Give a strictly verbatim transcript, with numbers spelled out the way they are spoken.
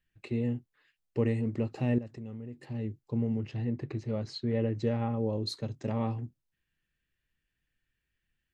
que, por ejemplo, acá de Latinoamérica hay como mucha gente que se va a estudiar allá o a buscar trabajo.